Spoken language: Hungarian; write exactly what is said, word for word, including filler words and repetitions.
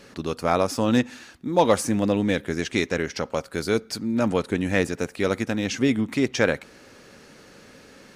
tudott válaszolni. Magas színvonalú mérkőzés két erős csapat között, nem volt könnyű helyzetet kialakítani, és végül két cserek